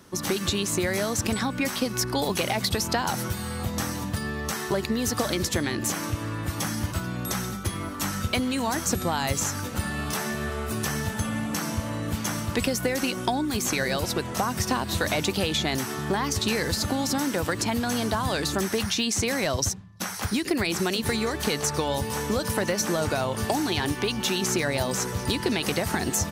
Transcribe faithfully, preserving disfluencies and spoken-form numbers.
Big G cereals can help your kid's school get extra stuff, like musical instruments and new art supplies. Because they're the only cereals with box tops for education. Last year, schools earned over ten million dollars from Big G cereals. You can raise money for your kid's school. Look for this logo only on Big G cereals. You can make a difference.